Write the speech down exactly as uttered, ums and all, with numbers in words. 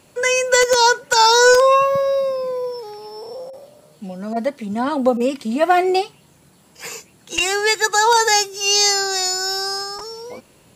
මොනවද පිනා ඔබ මේ කියවන්නේ? කියව එක තමයි දැන් කියවේ.